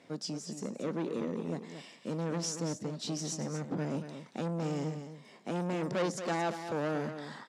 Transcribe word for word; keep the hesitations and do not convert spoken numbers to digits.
Lord Jesus, in every area, in every step. In Jesus' name I pray. Amen. Amen. Praise God for